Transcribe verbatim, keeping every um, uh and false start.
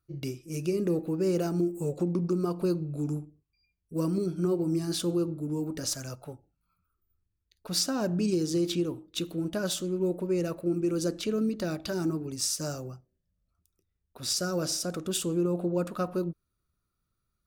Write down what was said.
de egenda okubeeramu okudduduma kw'eggulu wamu n'obumyanso bw'eggulu obutasalako. Ku ssaawa bbiri ez'ekiro Kikunta asuubirwa okubeera ku mbiro za kilomita ataano buli ssaawa. Ku ssaawa ssatu tusuubira okubwatuka kw'eggulu